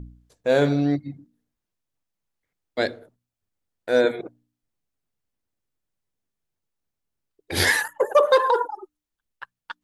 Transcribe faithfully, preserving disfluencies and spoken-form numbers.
Euh, ouais. Euh,